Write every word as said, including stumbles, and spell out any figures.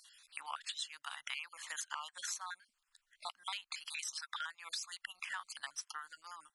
He watches you by day with his eye the sun. At night he gazes upon your sleeping countenance through the moon.